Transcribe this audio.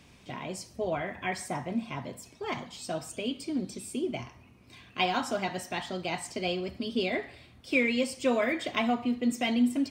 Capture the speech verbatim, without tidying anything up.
for our Seven Habits Pledge. So stay tuned to see that. I also have a special guest today with me here, Curious George. I hope you've been spending some time